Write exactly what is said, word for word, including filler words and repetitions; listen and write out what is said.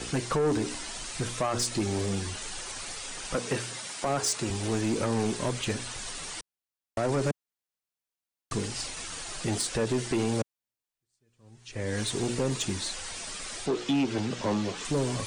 They called it the fasting room. But if fasting were the only object, why were they instead of being allowed to sit on chairs or benches, or even on the floor?